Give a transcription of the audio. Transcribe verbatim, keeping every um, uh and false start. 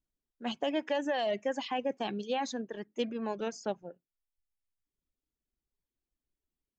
محتاجة كذا كذا حاجة تعمليه عشان ترتبي موضوع السفر.